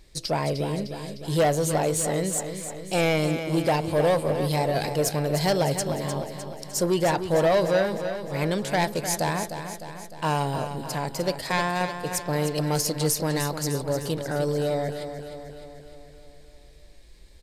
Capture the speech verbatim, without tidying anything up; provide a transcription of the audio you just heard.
driving. He has his license, and we got pulled over. We had, a, I guess, one of the headlights went out. So we got pulled over, random traffic stop. Uh, we talked to the cop, explained it must have just went out because he was working earlier.